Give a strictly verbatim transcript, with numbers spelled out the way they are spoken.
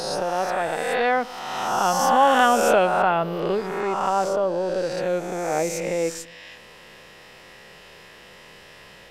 So that's why it's there. Um, small amounts of um, gluten-free pasta, a little bit of tofu, rice cakes.